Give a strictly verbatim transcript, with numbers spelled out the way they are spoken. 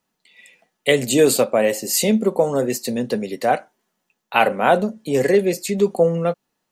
El dios aparece siempre con una vestimenta militar, armado y revestido con una corona.